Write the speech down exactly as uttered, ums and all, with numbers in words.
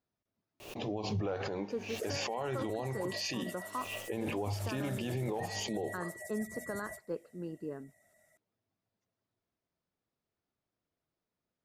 It was blackened as far as one could see, and it was still giving off smoke. And intergalactic medium.